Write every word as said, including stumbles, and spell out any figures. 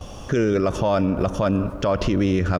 คือละครละครจอทีวีครับ